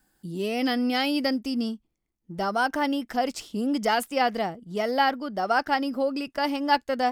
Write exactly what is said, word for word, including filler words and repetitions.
ಏನ್ ಅನ್ಯಾಯ್ ಇದಂತೀನಿ! ದವಾಖಾನಿ ಖರ್ಚ್ ಹಿಂಗ್ ಜಾಸ್ತಿ ಆದ್ರ ಯಲ್ಲಾರ್ಗೂ ದವಾಖಾನಿಗ್ ಹೋಗ್ಲಿಕ್ಕ ಹೆಂಗಾಗ್ತದ.